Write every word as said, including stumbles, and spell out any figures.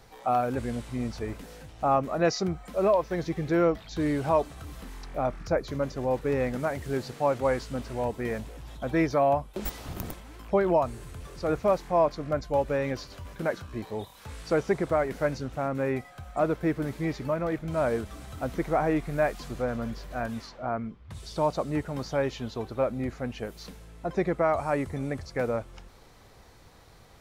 uh, living in the community. Um, and there's some a lot of things you can do to help uh, protect your mental well-being, and that includes the five ways to mental well-being. And these are: point one. So the first part of mental well-being is to connect with people. So think about your friends and family, other people in the community you might not even know, and think about how you connect with them and, and um, start up new conversations or develop new friendships. And think about how you can link together